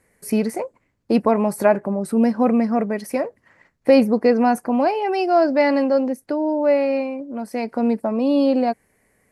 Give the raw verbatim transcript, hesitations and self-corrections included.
lucirse y por mostrar como su mejor, mejor versión. Facebook es más como, hey amigos, vean en dónde estuve, no sé, con mi familia.